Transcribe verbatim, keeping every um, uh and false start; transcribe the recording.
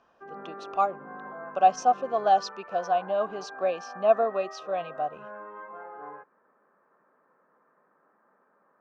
the Duke's pardon, but I suffer the less because I know his grace never waits for anybody.